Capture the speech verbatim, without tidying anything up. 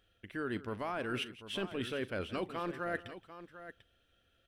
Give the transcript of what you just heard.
security providers. SimpliSafe has no contract